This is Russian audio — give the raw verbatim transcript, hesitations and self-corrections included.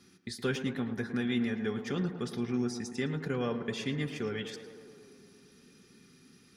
Источником вдохновения для ученых послужила система кровообращения в человечестве.